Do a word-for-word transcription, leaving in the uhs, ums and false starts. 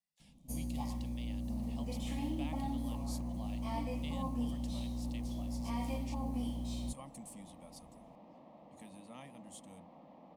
weakens demand and helps to bring back underlying supply, and over time stabilizes inflation. So I'm confused about something, because as I understood